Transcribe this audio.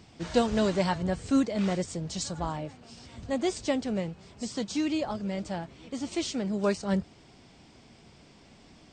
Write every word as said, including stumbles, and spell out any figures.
We don't know if they have enough food and medicine to survive. Now this gentleman, Mister Judy Augmenta, is a fisherman who works on